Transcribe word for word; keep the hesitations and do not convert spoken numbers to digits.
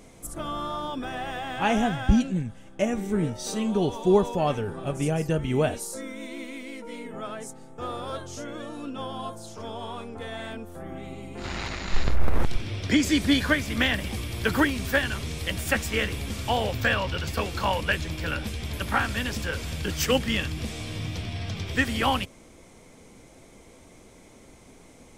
I have beaten every single forefather of the I W S. P C P Crazy Manny, the Green Phantom, and Sexy Eddie all fell to the so-called Legend Killer, the Prime Minister, the Champion, Viviani.